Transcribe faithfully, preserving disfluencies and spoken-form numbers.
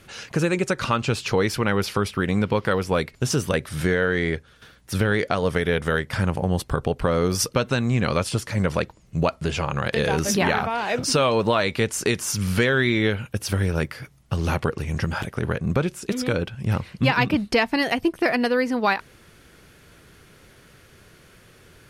Because I think it's a conscious choice. When I was first reading the book, I was like, this is like very, it's very elevated, very kind of almost purple prose. But then, you know, that's just kind of like what the genre is. Yeah. yeah. Vibe. So like it's it's very it's very like elaborately and dramatically written, but it's it's mm-hmm. good. Yeah. Yeah, mm-hmm. I could definitely I think there another reason why